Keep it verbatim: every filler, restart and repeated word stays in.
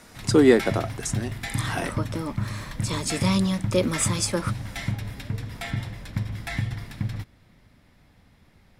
そういうやり方ですね。なるほど、はい、じゃあ時代によって、まあ、最初は